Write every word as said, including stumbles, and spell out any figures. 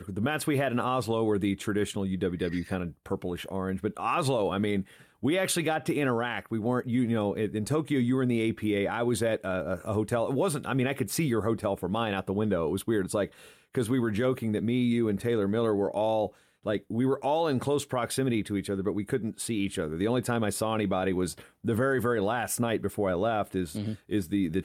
The mats we had in Oslo were the traditional U W W kind of purplish orange. But Oslo, I mean, we actually got to interact. We weren't, you, you know, in Tokyo, you were in the A P A. I was at a, a hotel. It wasn't, I mean, I could see your hotel from mine out the window. It was weird. It's like, because we were joking that me, you, and Taylor Miller were all, like, we were all in close proximity to each other, but we couldn't see each other. The only time I saw anybody was the very, very last night before I left is mm-hmm. is the, the